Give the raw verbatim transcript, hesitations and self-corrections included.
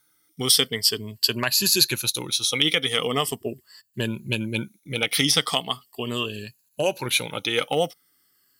modsætning til den, til den marxistiske forståelse, som ikke er det her underforbrug, men, men, men, men at kriser kommer grundet øh, overproduktion, og det er over